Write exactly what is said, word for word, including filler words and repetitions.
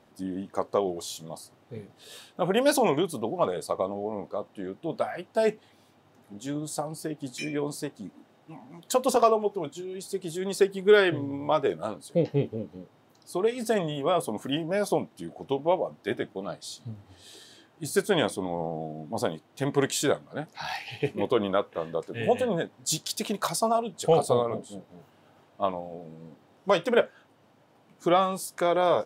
っていう言い方をします。ええ、フリーメイソンのルーツどこまで遡るのかというと、大体じゅうさんせいきじゅうよんせいきちょっと遡ってもじゅういっせいきじゅうにせいきぐらいまでなんですよ。それ以前にはそのフリーメイソンっていう言葉は出てこないし、一説にはそのまさにテンプル騎士団がね、はい、元になったんだって、えー、本当にね時期的に重なるっちゃ重なるんですよ。あのまあ言ってみればフランスから